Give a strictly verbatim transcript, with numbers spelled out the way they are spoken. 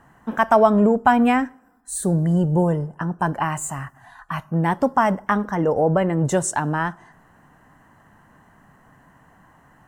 Ang katawang lupa niya, sumibol ang pag-asa at natupad ang kalooban ng Diyos Ama